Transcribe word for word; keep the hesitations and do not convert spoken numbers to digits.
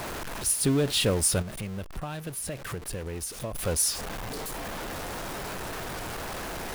Stuart Chilson in the private secretary's office.